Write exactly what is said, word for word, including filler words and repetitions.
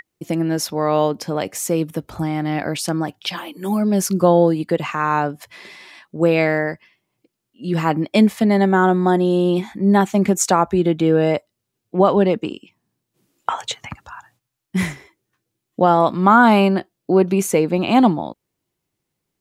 anything in this world to like save the planet or some like ginormous goal you could have where you had an infinite amount of money, nothing could stop you to do it, what would it be? I'll let you think about it. Well, mine would be saving animals.